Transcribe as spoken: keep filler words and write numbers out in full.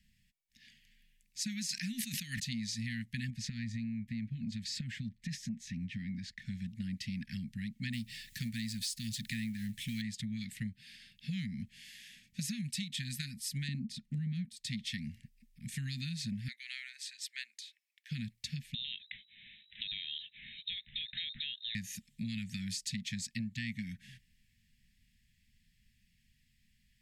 So as health authorities here have been emphasising the importance of social distancing during this COVID nineteen outbreak, many companies have started getting their employees to work from home. For some teachers, that's meant remote teaching. For others, and hug on owners, it's meant kind of tough luck. With one of those teachers in Daegu.